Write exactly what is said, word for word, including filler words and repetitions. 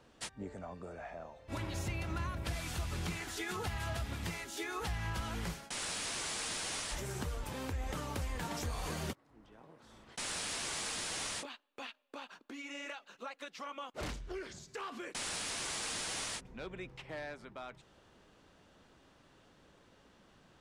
you can all go to hell. When you see my face, up against you, hell, up against you, hell. I'm jealous. Ba, ba, ba, beat it up like a drummer. Stop it! Nobody cares about you.